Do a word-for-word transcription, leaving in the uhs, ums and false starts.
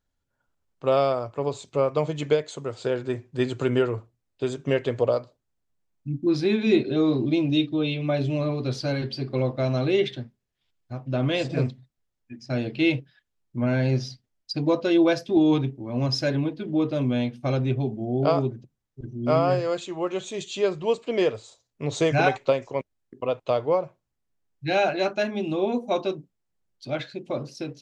pra, pra você, pra dar um feedback sobre a série de- desde o primeiro, desde a primeira temporada. Inclusive, eu lhe indico aí mais uma outra série para você colocar na lista, rapidamente, Sim. antes de sair aqui. Mas você bota aí o Westworld, pô. É uma série muito boa também, que fala de robô, Ah, de ah, tecnologia. eu Westworld eu assisti as duas primeiras. Não sei como é Já, que tá em quanto temporada tá agora. já, já terminou, falta. Acho que você, fa- você